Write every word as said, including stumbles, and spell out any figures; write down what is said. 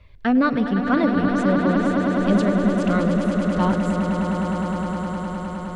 I'm not making fun of you, said a voice, interrupting Starling's thoughts.